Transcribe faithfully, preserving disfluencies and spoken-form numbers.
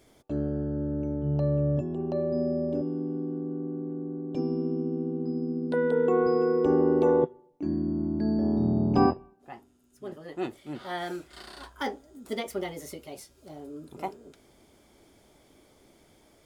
Right, it's wonderful, isn't it? Mm, mm. Um, and the next one down is a suitcase. Um, okay.